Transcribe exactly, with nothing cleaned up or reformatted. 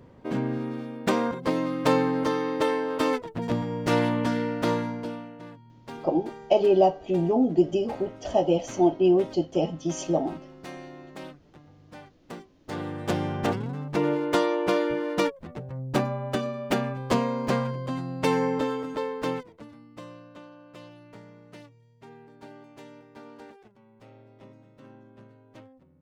Elle est la plus longue des routes traversant les hautes terres d'Islande.